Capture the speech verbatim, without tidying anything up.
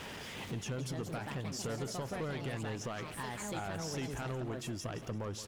In terms of the back-end server software, again, there's like uh, cPanel, which is like the most